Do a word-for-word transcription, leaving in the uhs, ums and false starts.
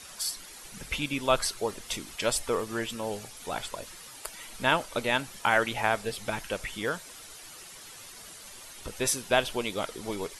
the P Deluxe or the two, just the original flashlight. Now, again, I already have this backed up here, but this is that is what you got. What